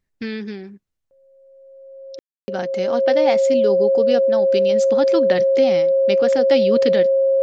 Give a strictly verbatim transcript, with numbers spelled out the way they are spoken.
हुँ, हुँ। बात है और पता है ऐसे लोगों को भी अपना ओपिनियंस बहुत लोग डरते हैं। मेरे को ऐसा लगता है यूथ डर